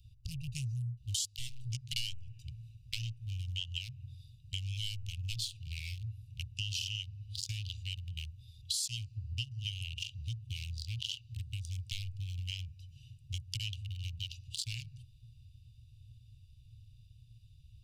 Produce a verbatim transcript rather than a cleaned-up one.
produrront un stock de crédito equal milhar em moeda nacional, atingiu seis vírgula cinco bilhões de kwanzas, representando um aumento de três vírgula dois por cento.